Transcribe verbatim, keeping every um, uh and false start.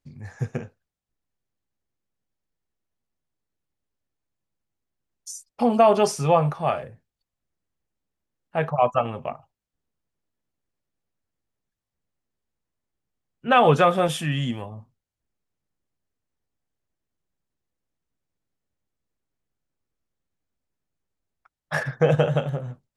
碰到就十万块，太夸张了吧？那我这样算蓄意吗？